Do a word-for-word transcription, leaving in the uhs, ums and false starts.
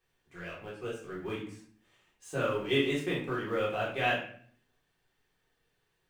drought. That's, that's three weeks. So it, it's been pretty rough. I've got